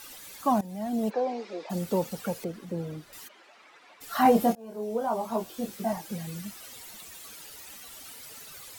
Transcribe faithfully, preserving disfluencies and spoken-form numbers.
ก่อนหน้านี้ก็ยังอยู่ทำตัวปกติดีใครจะไปรู้ล่ะว่าเขาคิดแบบนั้น